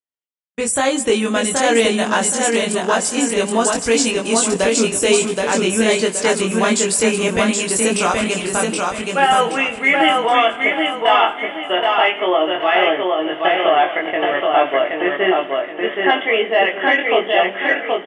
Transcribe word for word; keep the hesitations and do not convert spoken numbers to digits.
Besides the humanitarian assistance, what is the most pressing issue that you would say at the United States would want to see happening in the Central African Republic? Well, we really want really want the cycle of violence in the Central African Republic. This is this country is at a critical juncture.